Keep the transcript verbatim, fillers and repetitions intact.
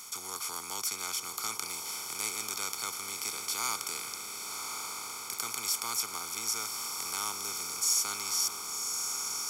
to work for a multinational company, and they ended up helping me get a job there. The company sponsored my visa, and now I'm living in sunny